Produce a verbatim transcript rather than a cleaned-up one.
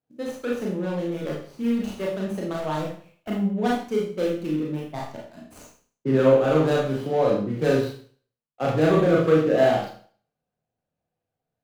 this person really made a huge difference in my life, and what did they do to make that difference? You know, I don't have this one because I've never been afraid to ask.